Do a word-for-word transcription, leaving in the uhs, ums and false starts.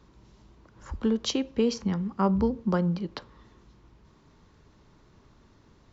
включи песня абу бандит